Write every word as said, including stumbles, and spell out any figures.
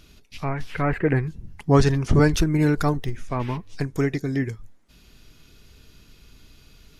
R. Carskadon was an influential Mineral County farmer and political leader.